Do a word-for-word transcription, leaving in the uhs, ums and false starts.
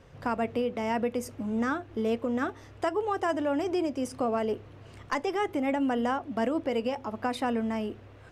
కాబట్టి డయాబెటీస్ ఉన్నా లేకున్నా తగు మోతాదులోనే దీన్ని తీసుకోవాలి. అతిగా తినడం వల్ల బరువు పెరిగే అవకాశాలున్నాయి.